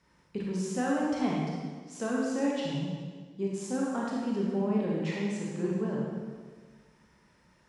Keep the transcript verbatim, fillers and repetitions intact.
It was so intent, so searching, yet so utterly devoid of a trace of goodwill.